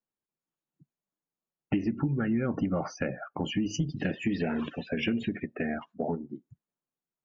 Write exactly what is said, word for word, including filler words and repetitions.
Les époux Mayer divorcèrent quand celui-ci quitta Suzanne pour sa jeune secrétaire, Brandi.